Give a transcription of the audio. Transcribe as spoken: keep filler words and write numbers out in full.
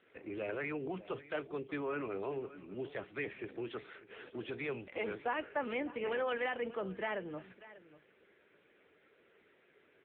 Y la verdad que un gusto estar contigo de nuevo, muchas veces, muchos, mucho tiempo. Exactamente, que bueno volver a reencontrarnos.